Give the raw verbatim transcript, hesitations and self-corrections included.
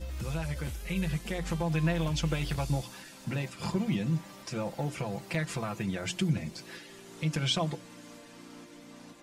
Het was eigenlijk het enige kerkverband in Nederland zo'n beetje wat nog bleef groeien, terwijl overal kerkverlating juist toeneemt. Interessant